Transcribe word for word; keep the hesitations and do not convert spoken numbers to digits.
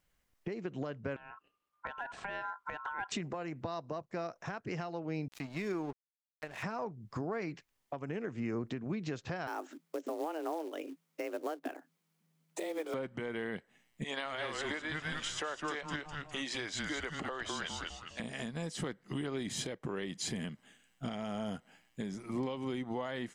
David Ledbetter, buddy Bob Bupka, happy Halloween to you. And how great of an interview did we just have with the one and only David Ledbetter. David Ledbetter, you know, as good as an instructor, he's as good a person. And that's what really separates him. Uh, his lovely wife,